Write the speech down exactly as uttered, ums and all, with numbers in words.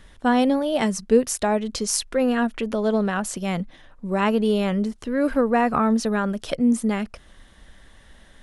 Finally, as Boots started to spring after the little mouse again, Raggedy Ann threw her rag arms around the kitten's neck.